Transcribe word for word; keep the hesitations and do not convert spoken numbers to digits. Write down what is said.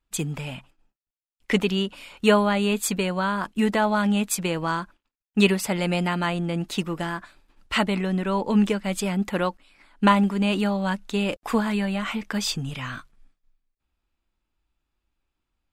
진대 그들이 여호와의 집에와 유다 왕의 집에와 예루살렘에 남아있는 기구가 바벨론으로 옮겨가지 않도록 만군의 여호와께 구하여야 할 것이니라.